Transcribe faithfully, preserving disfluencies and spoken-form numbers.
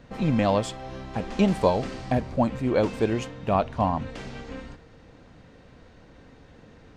email us at info at point view outfitters dot com.